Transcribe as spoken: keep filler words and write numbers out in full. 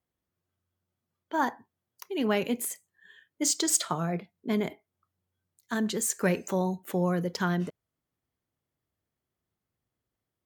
But anyway, it's it's just hard, and it I'm just grateful for the time